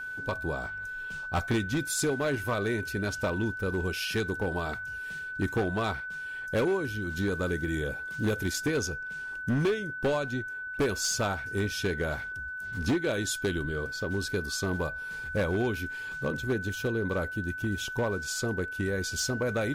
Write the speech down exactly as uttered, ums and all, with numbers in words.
patuá. Acredito ser o mais valente nesta luta do rochedo com o mar. E com o mar, é hoje o dia da alegria. E a tristeza nem pode pensar em chegar. Diga aí, espelho meu, essa música é do samba, é hoje. Deixa eu ver, deixa eu lembrar aqui de que escola de samba que é esse samba, é da